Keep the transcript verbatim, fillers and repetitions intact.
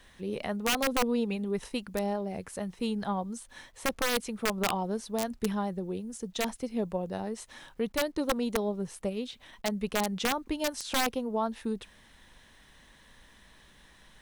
and one of the women with thick bare legs and thin arms separating from the others went behind the wings, adjusted her bodice, returned to the middle of the stage, and began jumping and striking one foot